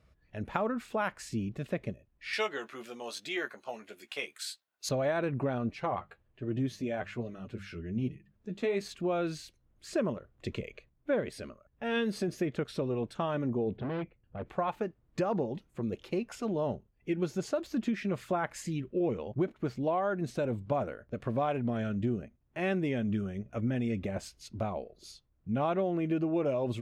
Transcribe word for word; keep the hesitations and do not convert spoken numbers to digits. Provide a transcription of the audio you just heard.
and powdered flaxseed to thicken it. Sugar proved the most dear component of the cakes, so I added ground chalk to reduce the actual amount of sugar needed. The taste was similar to cake, very similar. And since they took so little time and gold to make, my profit doubled from the cakes alone. It was the substitution of flaxseed oil, whipped with lard instead of butter, that provided my undoing, and the undoing of many a guest's bowels. Not only did the Wood Elves